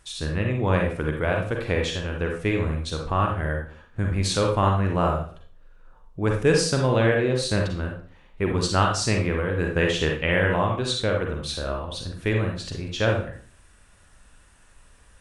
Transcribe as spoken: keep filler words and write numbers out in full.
in any way for the gratification of their feelings upon her whom he so fondly loved. With this similarity of sentiment, it was not singular that they should ere long discover themselves in feelings to each other.